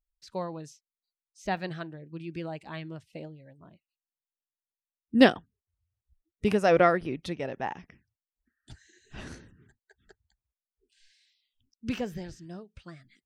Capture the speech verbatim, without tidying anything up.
score was seven hundred, would you be like, I am a failure in life? No, because I would argue to get it back. Because there's no planet